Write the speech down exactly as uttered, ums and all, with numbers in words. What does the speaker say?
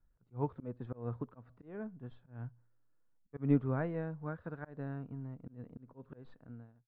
dat die hoogtemeters wel uh, goed kan verteren. Dus uh, ik ben benieuwd hoe hij, uh, hoe hij gaat rijden in, uh, in, de, in de Gold Race. En uh,